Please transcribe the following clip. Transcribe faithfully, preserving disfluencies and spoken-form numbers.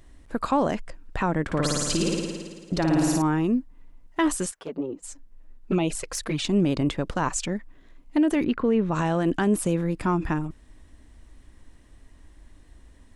For colic, powdered horse's teeth, dung of swine, ass's kidneys, mice excretion made into a plaster, and other equally vile and unsavory compounds.